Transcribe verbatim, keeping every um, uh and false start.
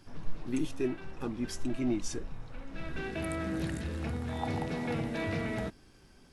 wie ich den am liebsten genieße.